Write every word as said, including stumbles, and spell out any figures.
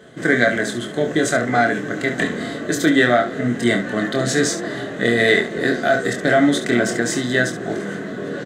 Entregarle sus copias, armar el paquete, esto lleva un tiempo, entonces eh, esperamos que las casillas por